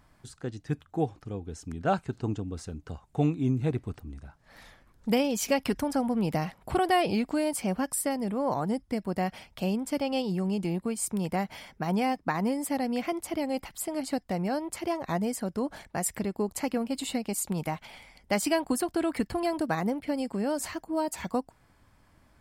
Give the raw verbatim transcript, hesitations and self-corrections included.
뉴스까지 듣고 돌아오겠습니다. 교통정보센터 공인혜 리포터입니다. 네, 이 시각 교통정보입니다. 코로나십구의 재확산으로 어느 때보다 개인 차량의 이용이 늘고 있습니다. 만약 많은 사람이 한 차량을 탑승하셨다면 차량 안에서도 마스크를 꼭 착용해 주셔야겠습니다. 낮 시간 고속도로 교통량도 많은 편이고요. 사고와 작업